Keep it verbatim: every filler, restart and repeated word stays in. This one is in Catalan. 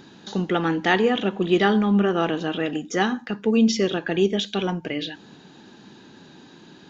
complementàries recollirà el nombre d'hores a realitzar que puguin ser requerides per l'empresa.